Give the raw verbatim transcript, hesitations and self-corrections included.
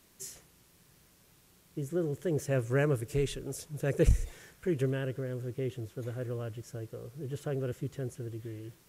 these little things have ramifications. In fact, they pretty dramatic ramifications for the hydrologic cycle. They're just talking about a few tenths of a degree.